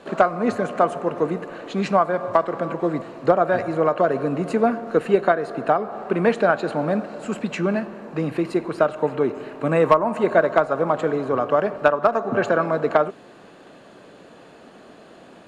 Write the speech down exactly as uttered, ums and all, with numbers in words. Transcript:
Spitalul nu este un spital suport COVID și nici nu avea paturi pentru COVID. Doar avea izolatoare. Gândiți-vă că fiecare spital primește în acest moment suspiciune de infecție cu SARS-CoV doi. Până evaluăm fiecare caz, avem acele izolatoare, dar odată cu creșterea numărului de cazuri,